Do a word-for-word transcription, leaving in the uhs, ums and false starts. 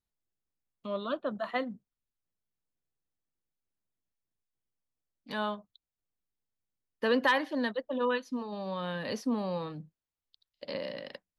والله طب ده حلو. اه. طب انت عارف النبات اللي هو اسمه اسمه آه،